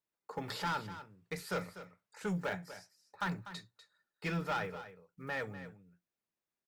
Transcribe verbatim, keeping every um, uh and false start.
Cwm Llan, Uthr, Rhywbeth, Paent, Gilfael, Mewn.